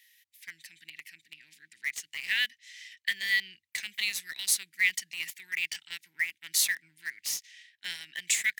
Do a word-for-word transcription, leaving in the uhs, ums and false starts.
from company to company over the rights that they had. And then companies were also granted the authority to operate on certain routes. Um, and truck